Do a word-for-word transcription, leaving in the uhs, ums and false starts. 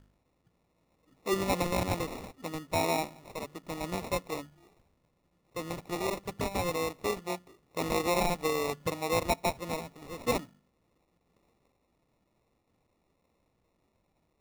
Hoy en la mañana les comentaba un ratito en la mesa que, que me inscribí a este tema de lo del Facebook con la idea de promover la paz en la organización.